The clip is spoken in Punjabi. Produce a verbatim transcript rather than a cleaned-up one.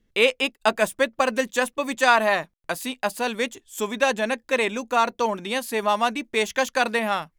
ਇਹ ਇੱਕ ਅਕਸਪਿਤ ਪਰ ਦਿਲਚਸਪ ਵਿਚਾਰ ਹੈ! ਅਸੀਂ ਅਸਲ ਵਿੱਚ ਸੁਵਿਧਾਜਨਕ ਘਰੇਲੂ ਕਾਰ ਧੋਣ ਦੀਆਂ ਸੇਵਾਵਾਂ ਦੀ ਪੇਸ਼ਕਸ਼ ਕਰਦੇ ਹਾਂ।